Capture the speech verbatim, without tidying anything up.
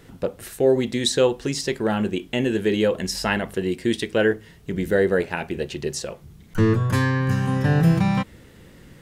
But before we do so, please stick around to the end of the video and sign up for the acoustic letter. You'll be very, very happy that you did so.